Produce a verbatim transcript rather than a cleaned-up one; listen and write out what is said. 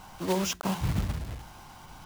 ложка